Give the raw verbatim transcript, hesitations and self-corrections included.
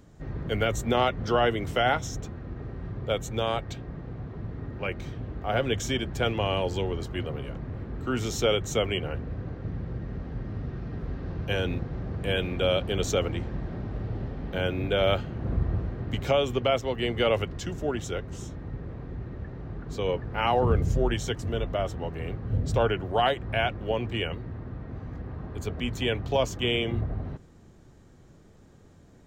And that's not driving fast. That's not, like, I haven't exceeded ten miles over the speed limit yet. Cruise is set at seventy-nine. And, and uh, in a seventy. And uh, because the basketball game got off at two forty-six, so an hour and forty-six minute basketball game, started right at one p.m. It's a B T N Plus game.